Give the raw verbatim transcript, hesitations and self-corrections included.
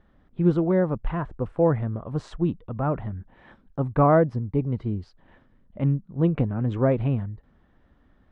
He was aware of a path before him, of a suite about him, of guards and dignities, and Lincoln on his right hand.